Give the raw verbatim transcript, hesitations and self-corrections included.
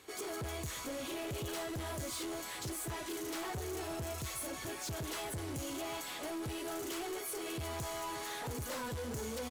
Do it, but here you know the truth, just like you never knew it. So put your hands in the air, and we gon' give it to ya. I'm falling in love.